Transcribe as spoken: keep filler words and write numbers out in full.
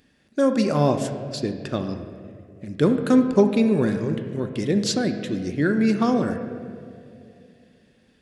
"Now be off," said Tom, "and don't come poking around or get in sight till you hear me holler."